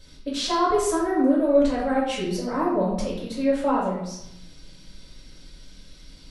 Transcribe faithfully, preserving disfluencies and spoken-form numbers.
It shall be sun or moon or whatever I choose, or I won't take you to your father's."